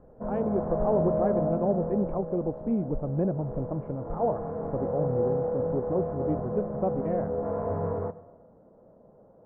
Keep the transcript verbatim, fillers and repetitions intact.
Pioneers propeller would drive it at an almost incalculable speed with a minimum consumption of power, but the only resistance to its motion would be the resistance of the air.